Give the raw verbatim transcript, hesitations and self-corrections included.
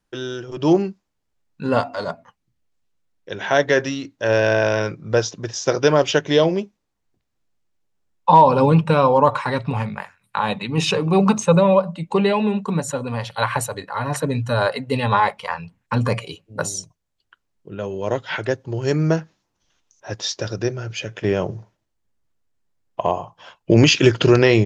الهدوم. لا لا. الحاجة دي آه بس بتستخدمها بشكل يومي؟ اه لو انت وراك حاجات مهمه يعني عادي، مش ممكن تستخدمها وقت كل يوم، ممكن ما تستخدمهاش، على حسب على حسب انت إيه الدنيا معاك يعني حالتك ايه بس. مم. ولو وراك حاجات مهمة هتستخدمها بشكل يومي. اه. ومش إلكترونية؟